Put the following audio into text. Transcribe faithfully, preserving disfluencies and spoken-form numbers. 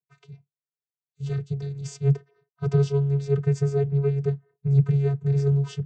Яркий дальний свет, отраженный в зеркальце заднего вида, неприятно резанувший